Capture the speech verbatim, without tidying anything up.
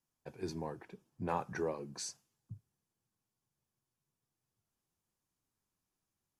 is marked "Not Drugs".